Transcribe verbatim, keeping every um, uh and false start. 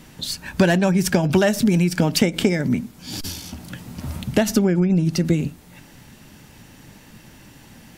but I know he's going to bless me and he's going to take care of me. That's the way we need to be.